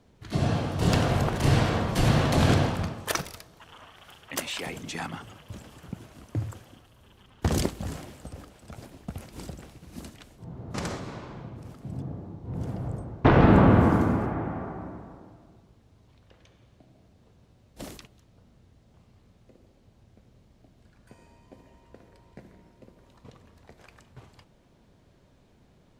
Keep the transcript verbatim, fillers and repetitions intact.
Initiating jammer.